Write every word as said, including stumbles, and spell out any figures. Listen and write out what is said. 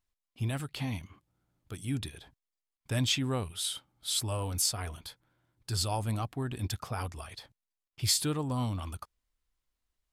He never came, but you did. Then she rose, slow and silent, dissolving upward into cloud light. He stood alone on the